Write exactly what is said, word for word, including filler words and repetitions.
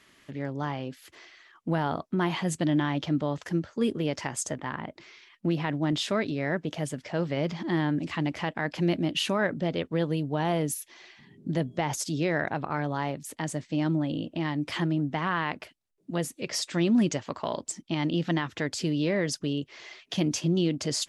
of your life. Well, my husband and I can both completely attest to that. We had one short year because of COVID, um, and kind of cut our commitment short, but it really was the best year of our lives as a family. And coming back was extremely difficult. And even after two years, we continued to